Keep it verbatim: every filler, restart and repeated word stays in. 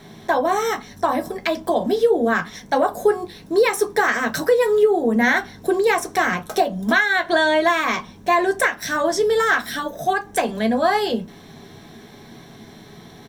แต่ว่าต่อให้คุณไอโกะไม่อยู่อ่ะแต่ว่าคุณมิยาสุกะอ่ะเขาก็ยังอยู่นะคุณมิยาสุกะเก่งมากเลยแหละแกรู้จักเขาใช่ไหมล่ะเขาโคตรเจ๋งเลยนะเว้ย